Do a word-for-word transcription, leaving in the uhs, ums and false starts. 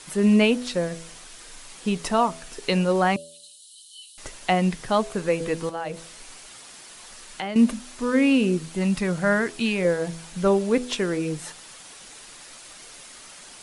The nature. He talked in the language and cultivated life, and breathed into her ear the witcheries